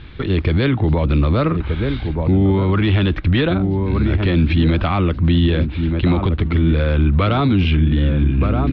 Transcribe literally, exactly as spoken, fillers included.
كذلك وبعد النظر والرهانات كبيرة كان فيما يتعلق ب كما قلت لك البرامج اللي